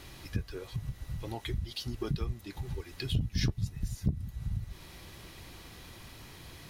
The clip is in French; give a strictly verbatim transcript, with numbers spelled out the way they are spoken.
Spectateurs, pendant que Bikini Bottom découvre les dessous du show business.